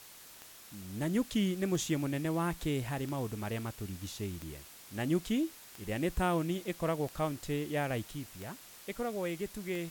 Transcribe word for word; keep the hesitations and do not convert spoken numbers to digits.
Nanyuki nĩ mũciĩ mũnene wake harĩ maũndũ marĩa matũrigicĩirie. Nanyuki ĩrĩa nĩ taũni ĩkoragwo kaunti ya Laikipia ĩkoragwo ĩgĩtugĩ